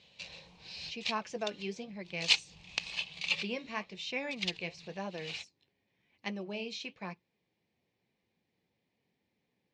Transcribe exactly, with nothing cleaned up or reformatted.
She talks about using her gifts, the impact of sharing her gifts with others, and the ways she practices